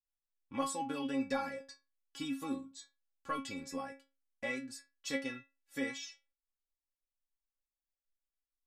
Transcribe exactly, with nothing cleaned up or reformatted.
Muscle building diet. Key foods. Proteins like eggs, chicken, fish.